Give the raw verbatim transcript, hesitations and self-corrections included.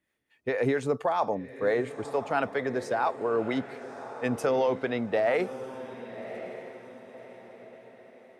Here's the problem, Frage. We're still trying to figure this out. We're a week until opening day.